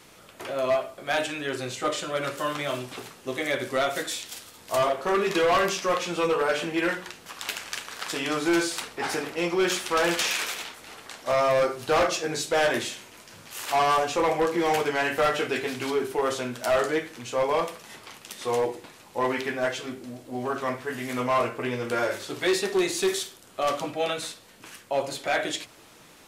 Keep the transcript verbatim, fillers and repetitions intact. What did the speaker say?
Uh, imagine there's instruction right in front of me. I'm looking at the graphics. Uh, currently there are instructions on the ration heater to use this. It's in English, French, uh, Dutch, and Spanish. Uh, inshallah, I'm working on with the manufacturer if they can do it for us in Arabic, inshallah. So, or we can actually, we'll work on printing them out and putting in the bags. So basically six uh, components of this package.